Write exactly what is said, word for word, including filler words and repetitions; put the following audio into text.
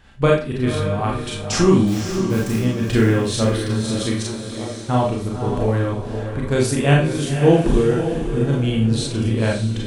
But it is not true that the immaterial substances exist out of the corporeal, because the end is nobler than the means to the end.